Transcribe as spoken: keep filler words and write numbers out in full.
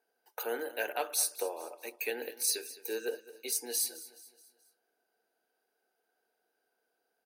Qqen ar App Store akken ad tesbeddeḍ isem-nsen.